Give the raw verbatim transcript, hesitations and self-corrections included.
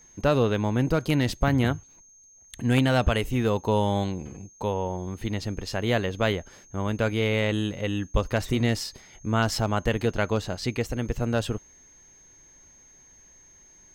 Dado de momento aquí en España no hay nada parecido con, con fines empresariales, vaya. De momento aquí el, el podcasting sí. es más amateur que otra cosa. Sí que están empezando a surgir